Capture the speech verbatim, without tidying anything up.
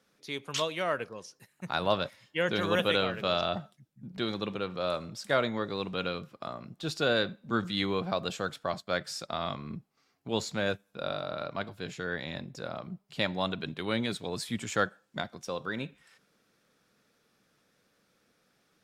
to promote your articles. I love it. You're doing a little bit of uh, doing a little bit of um, scouting work, a little bit of um, just a review of how the Sharks prospects, um, Will Smith, uh, Michael Fisher, and um, Cam Lund have been doing, as well as future Shark Macklin Celebrini.